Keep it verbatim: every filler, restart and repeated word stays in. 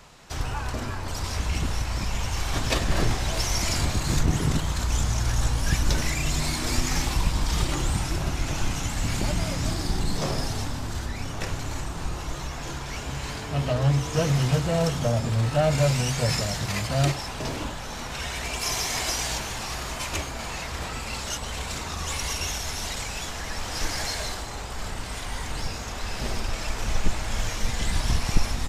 gas minutos, la mitad, dos minutos, la mitad.